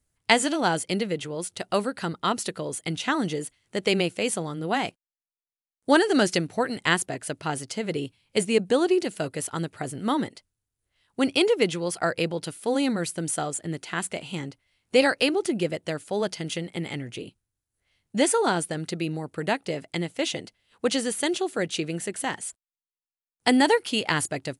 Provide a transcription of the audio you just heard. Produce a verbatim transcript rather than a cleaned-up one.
as it allows individuals to overcome obstacles and challenges that they may face along the way. One of the most important aspects of positivity is the ability to focus on the present moment. When individuals are able to fully immerse themselves in the task at hand, they are able to give it their full attention and energy. This allows them to be more productive and efficient, which is essential for achieving success. Another key aspect of